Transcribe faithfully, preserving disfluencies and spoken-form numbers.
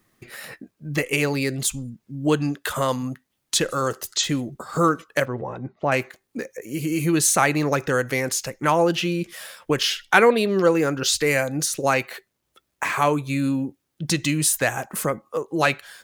the aliens wouldn't come to Earth to hurt everyone. Like he, he was citing like their advanced technology, which I don't even really understand, like how you deduce that from, like